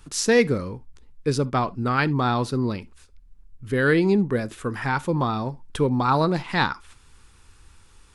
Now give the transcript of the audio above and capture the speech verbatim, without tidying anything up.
Sago is about nine miles in length, varying in breadth from half a mile to a mile and a half.